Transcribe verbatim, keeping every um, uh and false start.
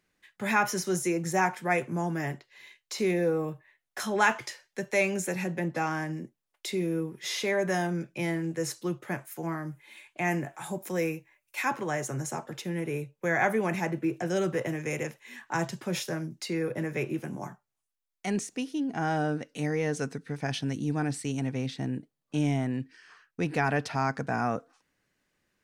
Perhaps this was the exact right moment to collect the things that had been done, to share them in this blueprint form, and hopefully capitalize on this opportunity where everyone had to be a little bit innovative uh, to push them to innovate even more. And speaking of areas of the profession that you want to see innovation in, we got to talk about